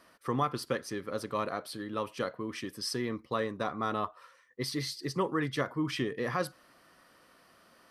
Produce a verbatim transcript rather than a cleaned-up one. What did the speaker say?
from my perspective, as a guy that absolutely loves Jack Wilshere, to see him play in that manner, it's just it's not really Jack Wilshere. It has